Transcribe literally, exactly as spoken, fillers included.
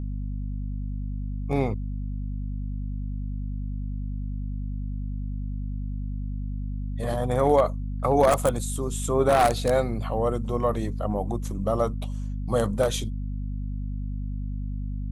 إمم. يعني هو هو قفل السوق السودا عشان حوار الدولار يبقى موجود في البلد وما يبدأش